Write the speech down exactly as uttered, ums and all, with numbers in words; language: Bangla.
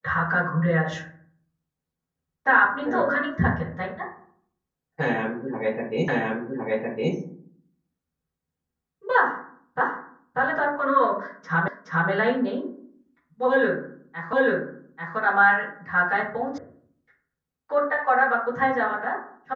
ঢাকা ঘুরে আসো। তা আপনি তো ওখানেই থাকেন, তাই না? হ্যাঁ আমি তো ঢাকায় থাকি হ্যাঁ আমি তো ঢাকায় থাকি বাহ বাহ, তাহলে তো আর কোনো ঝামে- ঝামেলাই নেই। বলুন, এখন বলুন, এখন আমার ঢাকায় পৌঁছে কোনটা করা বা কোথায় যাওয়াটা